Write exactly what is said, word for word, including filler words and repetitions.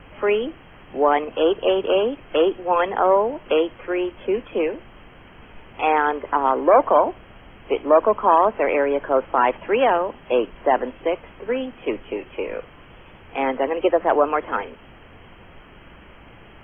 free, one eight eight eight, eight one zero, eight three two two. And uh, local, local calls are area code five three zero, eight seven six, three two two two. And I'm going to give us that one more time.